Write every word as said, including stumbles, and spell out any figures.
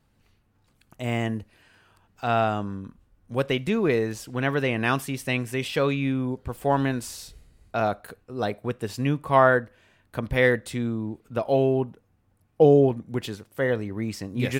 And um, what they do is whenever they announce these things, they show you performance uh, like with this new card compared to the old, old, which is fairly recent. You yes.